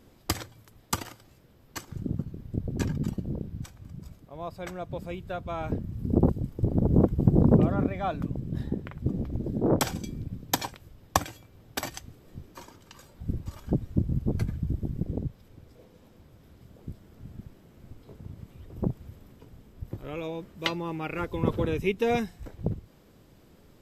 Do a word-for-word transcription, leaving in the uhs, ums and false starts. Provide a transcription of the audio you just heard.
Vamos a hacer una posadita para ahora regarlo. Ahora lo vamos a amarrar con una cuerdecita.